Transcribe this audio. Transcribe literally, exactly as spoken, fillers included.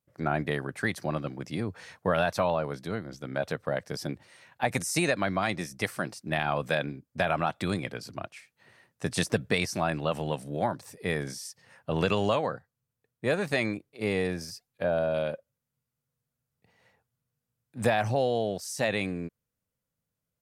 nine-day retreats, one of them with you, where that's all I was doing was the metta practice. And I could see that my mind is different now than that I'm not doing it as much. That just the baseline level of warmth is a little lower. The other thing is uh, that whole setting